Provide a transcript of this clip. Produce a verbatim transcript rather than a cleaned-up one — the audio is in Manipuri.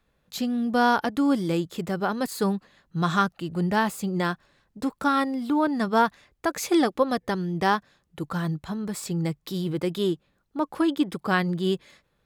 ꯆꯤꯡꯕ ꯑꯗꯨ ꯂꯩꯈꯤꯗꯕ ꯑꯃꯁꯨꯡ ꯃꯍꯥꯛꯀꯤ ꯒꯨꯟꯗꯥꯁꯤꯡꯅ ꯗꯨꯀꯥꯟ ꯂꯣꯟꯅꯕ ꯇꯛꯁꯤꯜꯂꯛꯄ ꯃꯇꯝꯗ ꯗꯨꯀꯥꯟ ꯐꯝꯕꯁꯤꯡꯅ ꯀꯤꯕꯗꯒꯤ ꯃꯈꯣꯏꯒꯤ ꯗꯨꯀꯥꯟꯒꯤ